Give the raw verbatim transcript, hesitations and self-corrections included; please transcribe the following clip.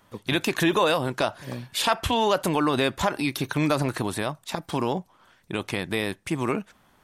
이렇게 긁어요. 그러니까 네. 샤프 같은 걸로 내 팔 이렇게 긁는다고 생각해 보세요. 샤프로 이렇게 내 피부를